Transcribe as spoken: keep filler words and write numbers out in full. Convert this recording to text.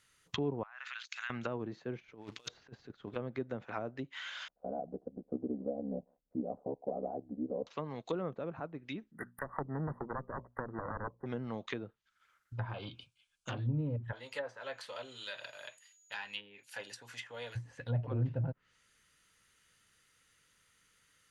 دكتور وعارف الكلام ده وresearch وbiostatistics وجامد جدًا في الحاجات دي، فلأ بت بتدرك بقى إن في آفاق وأبعاد جديدة أصلًا، وكل ما بتقابل حد جديد بتاخد منه خبرات أكتر لو قربت منه وكده. ده حقيقي. خلّيني خلّيني كده أسألك سؤال يعني فيلسوفي شوية، بس أسألك قُل لو لي. أنت مثلًا